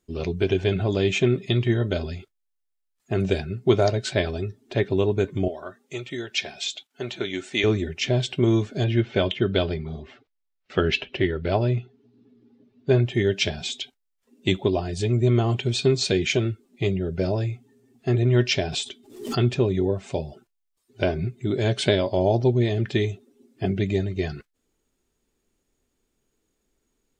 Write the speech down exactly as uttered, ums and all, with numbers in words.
a little bit of inhalation into your belly, and then, without exhaling, take a little bit more into your chest until you feel your chest move as you felt your belly move. First to your belly, then to your chest, equalizing the amount of sensation in your belly and in your chest until you are full. Then you exhale all the way empty and begin again.